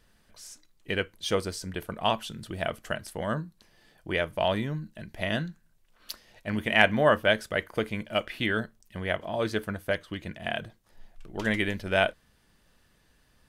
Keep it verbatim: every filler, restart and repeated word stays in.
It shows us some different options. We have transform, we have volume and pan, and we can add more effects by clicking up here, and we have all these different effects we can add. But we're going to get into that.